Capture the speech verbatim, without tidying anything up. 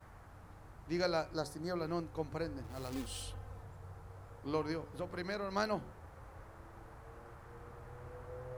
Diga, la, las tinieblas no comprenden a la luz. Gloria a Dios. Lo primero, hermano,